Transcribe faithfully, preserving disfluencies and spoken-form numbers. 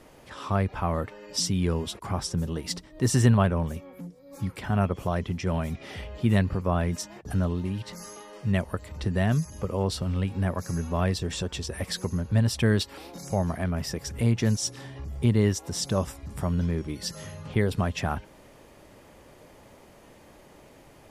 high-powered C E Os across the Middle East. This is invite only. You cannot apply to join. He then provides an elite network to them, but also an elite network of advisors such as ex-government ministers, former M I six agents. It is the stuff from the movies. Here's my chat